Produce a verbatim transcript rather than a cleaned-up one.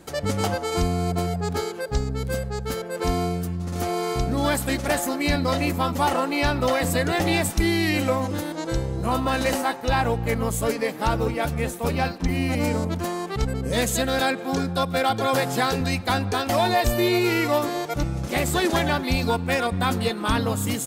No estoy presumiendo ni fanfarroneando, ese no es mi estilo. Nomás les aclaro que no soy dejado ya que estoy al tiro. Ese no era el punto, pero aprovechando y cantando les digo que soy buen amigo, pero también malo si